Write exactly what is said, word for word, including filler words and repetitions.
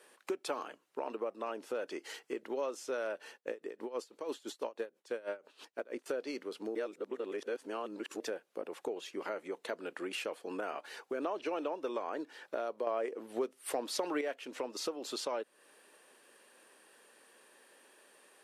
Good time, round about nine thirty. It was uh, it, it was supposed to start at uh, at eight thirty. It was moved, but of course you have your cabinet reshuffle now. We are now joined on the line uh, by with from some reaction from the civil society.